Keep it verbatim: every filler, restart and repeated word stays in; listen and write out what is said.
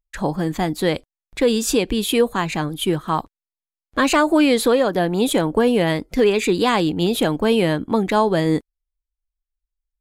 仇恨犯罪，这一切必须画上句号。玛莎呼吁所有的民选官员，特别是亚裔民选官员孟昭文